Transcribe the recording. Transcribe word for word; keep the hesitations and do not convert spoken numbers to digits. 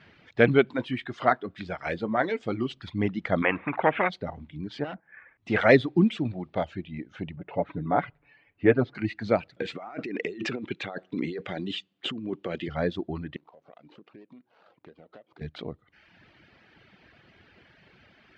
Dann wird natürlich gefragt, ob dieser Reisemangel, Verlust des Medikamentenkoffers, darum ging es ja, die Reise unzumutbar für die, für die Betroffenen macht. Hier hat das Gericht gesagt, es war den älteren betagten Ehepaar nicht zumutbar, die Reise ohne den Koffer anzutreten. Deshalb gab es Geld zurück.